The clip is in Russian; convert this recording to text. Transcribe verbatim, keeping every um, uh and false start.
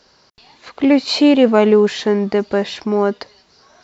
включи революшн депеш мод